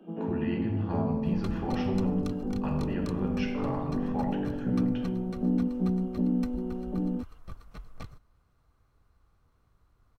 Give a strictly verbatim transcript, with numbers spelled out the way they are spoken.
Kollegen haben diese Forschungen an mehreren Sprachen fortgeführt.